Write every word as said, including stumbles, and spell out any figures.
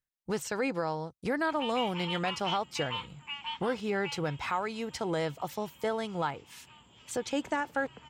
With Cerebral, you're not alone in your mental health journey. We're here to empower you to live a fulfilling life. So take that first